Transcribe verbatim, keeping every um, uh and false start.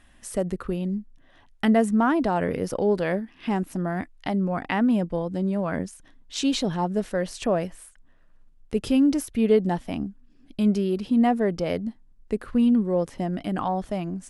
said the queen, "and as my daughter is older, handsomer, and more amiable than yours, she shall have the first choice." The king disputed nothing. Indeed, he never did. The queen ruled him in all things.